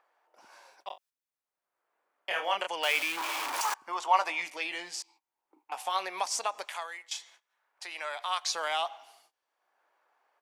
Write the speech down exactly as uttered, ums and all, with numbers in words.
A wonderful lady who was one of the youth leaders. I finally mustered up the courage to, you know, ask her out.